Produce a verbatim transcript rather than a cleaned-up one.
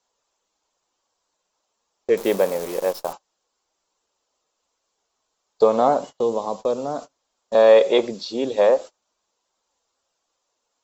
City बनी हुई है ऐसा। तो ना तो वहां पर ना एक झील है।